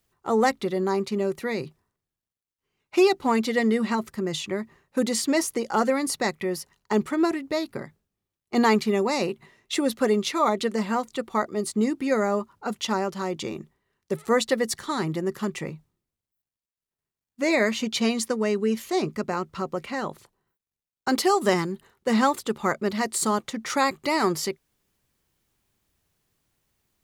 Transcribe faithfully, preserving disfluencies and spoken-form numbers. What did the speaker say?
elected in nineteen oh three. He appointed a new health commissioner who dismissed the other inspectors and promoted Baker. In nineteen oh eight, she was put in charge of the health department's new Bureau of Child Hygiene, the first of its kind in the country. There, she changed the way we think about public health. Until then, the health department had sought to track down sick